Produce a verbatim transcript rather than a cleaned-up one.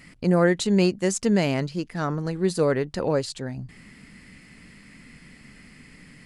In order to meet this demand, he commonly resorted to oystering.